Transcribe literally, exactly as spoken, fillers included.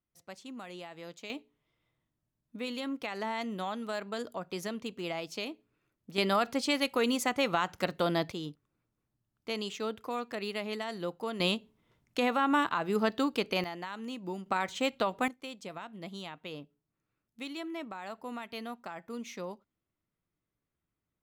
પછી મળી આવ્યો છે. વિલિયમ કેલાહાન નોન વર્બલ ઓટિઝમથી પીડાય છે. જે નોર્થ છે તે કોઈની સાથે વાત કરતો નથી. તેની શોધખોળ કરી રહેલા લોકોને કહેવામાં આવ્યું હતું કે તેના નામની બૂમ પાડશે તો પણ તે જવાબ નહીં આપે. વિલિયમને બાળકો માટેનો કાર્ટૂન શો